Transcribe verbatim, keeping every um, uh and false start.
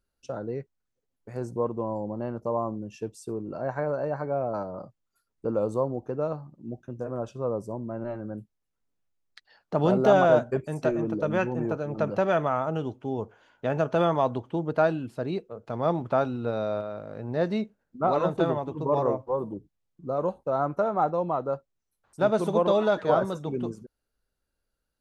عليه، بحيث برضه منعني طبعا من الشيبسي ولا اي حاجه، اي حاجه للعظام وكده ممكن تعمل على شاشة العظام منعني منها. طب وانت، فقال لي اهم حاجه انت البيبسي انت تابعت والاندومي انت انت والكلام ده. متابع مع انهي دكتور؟ يعني انت متابع مع الدكتور بتاع الفريق تمام، بتاع ال- النادي، لا ولا رحت متابع مع دكتور دكتور بره بره؟ برضه. لا رحت، انا متابع مع ده ومع ده، بس لا دكتور بس كنت بره اقول لك يعني يا عم هو اساسي الدكتور، بالنسبه